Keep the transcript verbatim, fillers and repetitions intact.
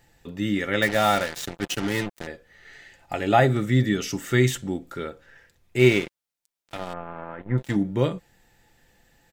di relegare semplicemente alle live video su Facebook e uh, YouTube